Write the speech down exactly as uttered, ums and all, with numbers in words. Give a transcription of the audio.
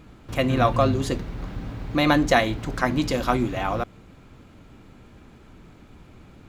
แค่นี้เราก็รู้สึกไม่มั่นใจทุกครั้งที่เจอเขาอยู่แล้ว